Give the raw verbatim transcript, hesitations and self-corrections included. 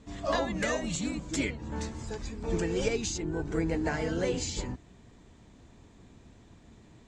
Oh, no, you didn't. Humiliation will bring annihilation.